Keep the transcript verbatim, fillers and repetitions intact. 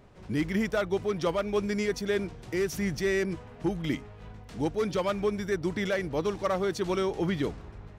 নিগৃহীতার গোপন জবানবন্দি নিয়েছিলেন এসিজেএম হুগলি। গোপন জবানবন্দিতে দুটি লাইন বদল করা হয়েছে বলেও অভিযোগ।